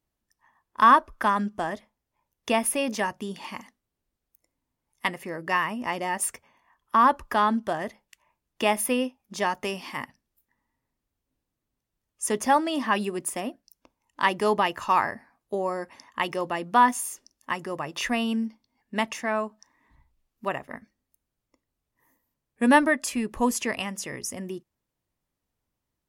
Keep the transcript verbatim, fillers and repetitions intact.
आप काम पर कैसे जाती हैं? And if you're a guy, I'd ask, आप काम पर कैसे जाते हैं? So tell me how you would say, I go by car, or I go by bus, I go by train, metro, whatever. Remember to post your answers in the